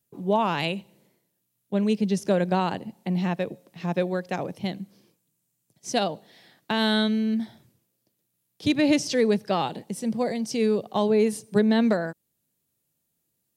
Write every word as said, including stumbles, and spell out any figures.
why when we could just go to God and have it have it worked out with him. So, um, keep a history with God. It's important to always remember